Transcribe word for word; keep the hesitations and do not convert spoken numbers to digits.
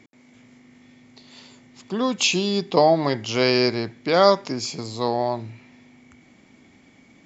включи том и джерри пятый сезон